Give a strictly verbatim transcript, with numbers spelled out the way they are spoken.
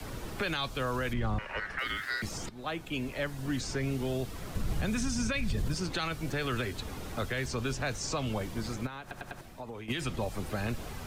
been out there already on liking every single, and this is his agent. This is Jonathan Taylor's agent. Okay, so this has some weight. This is not, although he is a Dolphin fan,